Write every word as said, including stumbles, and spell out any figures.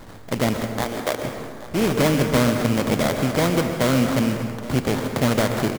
against anybody. He is going to burn some Nickelback. He's going to burn some people's cornerback too.